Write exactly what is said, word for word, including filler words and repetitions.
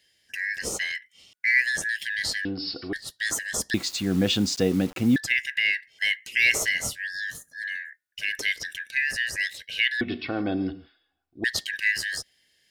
to sit. There's no commissions, which basically speaks to your mission statement. Can you talk about that process where you, you know, contact composers that can handle determine which composers